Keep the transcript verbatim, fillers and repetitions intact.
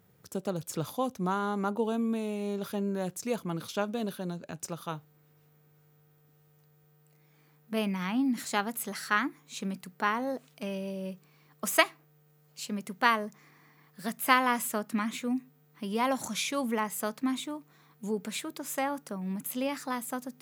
קצת על הצלחות, מה, מה גורם לכן להצליח? מה נחשב בעיניכן הצלחה? בעיניי נחשב הצלחה שמטופל אה, עושה, שמטופל רצה לעשות משהו, היה לו חשוב לעשות משהו, והוא פשוט עושה אותו, הוא מצליח לעשות אותו.